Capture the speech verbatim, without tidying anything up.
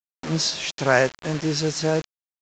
Streit in dieser Zeit